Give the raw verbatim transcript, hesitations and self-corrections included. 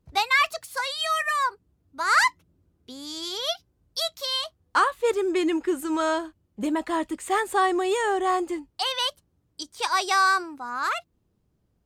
Ben artık sayıyorum. Bak. Bir, iki. Aferin benim kızıma. Demek artık sen saymayı öğrendin. Evet. İki ayağım var.